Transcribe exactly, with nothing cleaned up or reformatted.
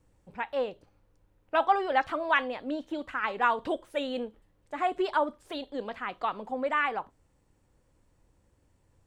พระเอกเราก็รู้อยู่แล้วทั้งวันเนี่ยมีคิวถ่ายเราทุกซีนจะให้พี่เอาซีนอื่นมาถ่ายก่อนมันคงไม่ได้หรอก